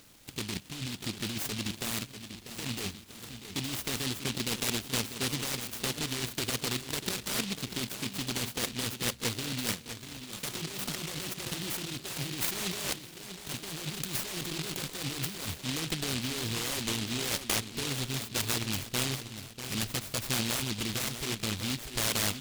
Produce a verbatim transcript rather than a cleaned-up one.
poder público, polícia militar, também. Por isso que nós vamos cumprimentar os nossos convidados, que estão conosco exatamente naquela tarde que foi discutido nesta, nesta reunião. Está conosco novamente a Polícia Militar de Silva, Capitão Rodrigo Silva, tudo bem, Capitão? Bom dia. Muito bom dia, Joel, bom dia a todos os ouvintes da Rádio Missão. É uma satisfação enorme, obrigado pelo convite para